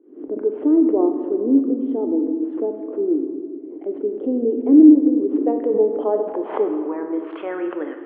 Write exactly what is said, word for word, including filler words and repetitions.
But the sidewalks were neatly shoveled and swept clean, as became the eminently respectable part of the city where Miss Terry lived.